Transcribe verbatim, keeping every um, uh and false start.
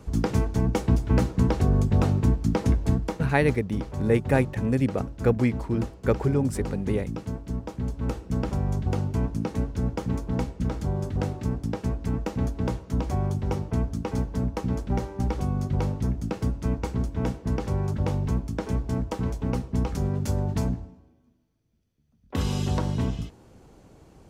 ꯍꯥꯏꯔꯒꯗꯤ ꯂꯩꯀꯥꯏ ꯊꯪꯅꯔꯤꯕ ꯀꯕꯨꯏ ꯈꯨꯜ ꯀꯈꯨꯂꯣꯡꯁꯦ ꯄꯟꯕ ꯌꯥꯏ꯫